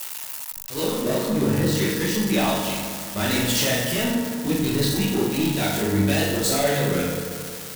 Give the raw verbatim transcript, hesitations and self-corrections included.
Hello and welcome to A History of Christian Theology. My name is Chad Kim. With me this week will be Doctor Rubed Rosario Road.